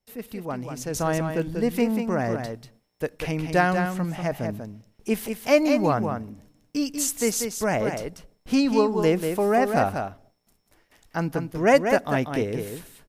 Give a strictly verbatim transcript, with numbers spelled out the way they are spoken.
fifty-one, he says, I am the living bread that came down from heaven. If anyone eats this bread, he will live forever. And the bread that I give